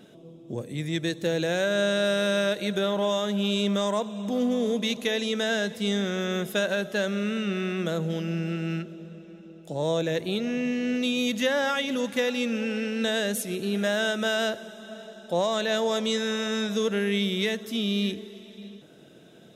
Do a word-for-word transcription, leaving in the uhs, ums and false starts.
وإذ ابتلى إبراهيم ربه بكلمات فأتمهن قال إني جاعلك للناس إماما قال ومن ذريتي